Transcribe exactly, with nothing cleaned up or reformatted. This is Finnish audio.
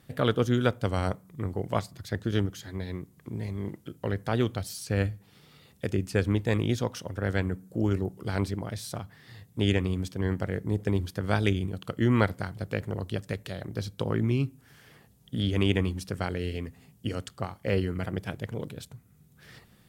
Ehkä oli tosi yllättävää niin kuin vastatakseen kysymykseen, niin, niin oli tajuta se, että itse asiassa miten isoksi on revennyt kuilu länsimaissa niiden ihmisten ympäri, niiden ihmisten väliin, jotka ymmärtää, mitä teknologia tekee ja miten se toimii, ja niiden ihmisten väliin, jotka ei ymmärrä mitään teknologiasta.